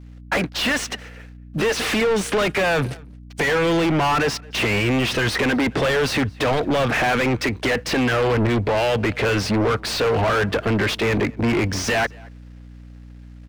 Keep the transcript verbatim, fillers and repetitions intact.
I just, this feels like a fairly modest change. There's going to be players who don't love having to get to know a new ball because you work so hard to understand the exact